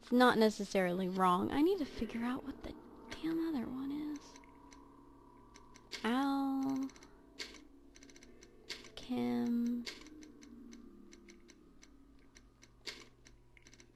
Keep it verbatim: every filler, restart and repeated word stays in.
It's not necessarily wrong. I need to figure out what the damn other one is. Al... Chem...